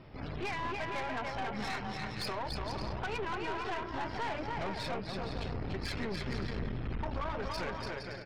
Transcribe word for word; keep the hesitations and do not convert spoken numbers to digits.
Yeah, yeah, yeah, no subs. So? Oh, you know, no subs, that's it. No subs. Excuse me. Hold on a second.